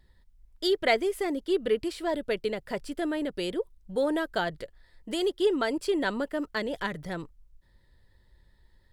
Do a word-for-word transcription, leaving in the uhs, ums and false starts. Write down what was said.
ఈ ప్రదేశానికి బ్రిటిష్ వారు పెట్టిన ఖచ్చితమైన పేరు బోనా కార్డ్, దీనికి మంచి నమ్మకం అని అర్థం.